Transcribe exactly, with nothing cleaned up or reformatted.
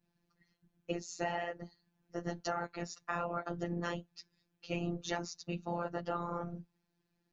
It said that the darkest hour of the night came just before the dawn.